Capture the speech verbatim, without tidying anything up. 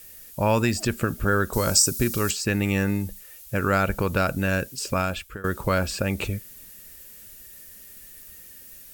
all these different prayer requests that people are sending in at radical dot net slash prayer requests. Thank you.